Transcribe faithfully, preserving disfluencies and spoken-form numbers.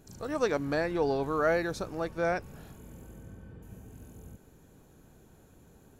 Don't you have like a manual override or something like that?